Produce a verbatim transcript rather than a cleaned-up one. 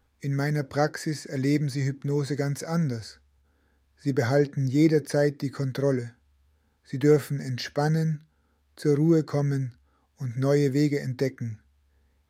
In meiner Praxis erleben Sie Hypnose ganz anders. Sie behalten jederzeit die Kontrolle. Sie dürfen entspannen, zur Ruhe kommen und neue Wege entdecken.